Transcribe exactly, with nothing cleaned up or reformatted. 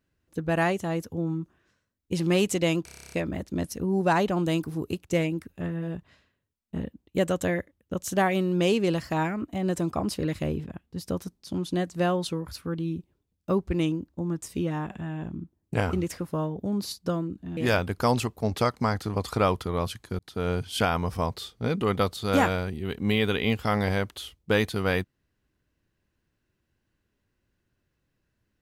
De bereidheid om eens mee te denken met, met hoe wij dan denken of hoe ik denk. Uh, uh, ja, dat, er, dat ze daarin mee willen gaan en het een kans willen geven. Dus dat het soms net wel zorgt voor die opening om het via, um, ja. in dit geval, ons dan... Uh, ja, de kans op contact maakt het wat groter als ik het uh, samenvat. Hè? Doordat uh, ja. je meerdere ingangen hebt, beter weet.